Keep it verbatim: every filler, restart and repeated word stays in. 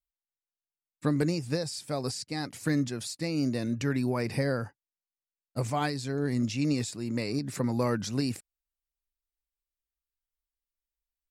From beneath this fell a scant fringe of stained and dirty white hair, a visor ingeniously made from a large leaf.